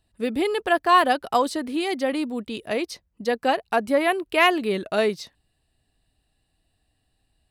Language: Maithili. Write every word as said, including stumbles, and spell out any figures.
विभिन्न प्रकारक औषधीय जड़ी बूटी अछि जकर अध्ययन कयल गेल अछि।